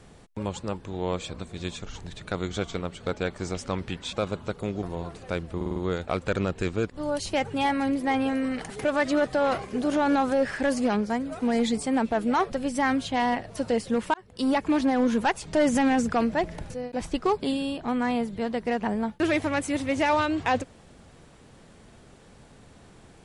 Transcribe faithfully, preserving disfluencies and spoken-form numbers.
Można było się dowiedzieć różnych ciekawych rzeczy, na przykład jak zastąpić nawet taką głową. Tutaj były alternatywy. Było świetnie, moim zdaniem wprowadziło to dużo nowych rozwiązań w moje życie na pewno. Dowiedziałam się, co to jest lufa i jak można ją używać. To jest zamiast gąbek z plastiku i ona jest biodegradalna. Dużo informacji już wiedziałam, ale to